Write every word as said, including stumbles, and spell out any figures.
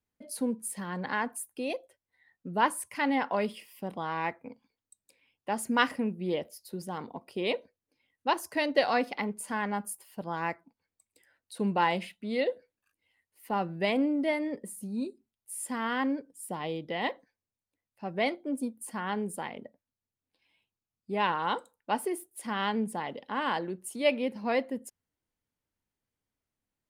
zum Zahnarzt geht, was kann er euch fragen? Das machen wir jetzt zusammen, okay? Was könnte euch ein Zahnarzt fragen? Zum Beispiel, verwenden Sie Zahnseide? Verwenden Sie Zahnseide? Ja, was ist Zahnseide? Ah, Lucia geht heute